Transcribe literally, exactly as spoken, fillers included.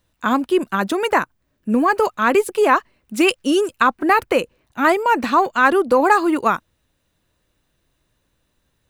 ᱟᱢ ᱠᱤᱢ ᱟᱸᱡᱚᱢ ᱮᱫᱟ ? ᱱᱚᱶᱟ ᱫᱚ ᱟᱹᱲᱤᱥ ᱜᱮᱭᱟ ᱡᱮ ᱤᱧ ᱟᱯᱱᱟᱨᱛᱮ ᱟᱭᱢᱟ ᱫᱷᱟᱣ ᱟᱹᱨᱩ ᱫᱚᱲᱦᱟ ᱦᱩᱭᱩᱜᱼᱟ ᱾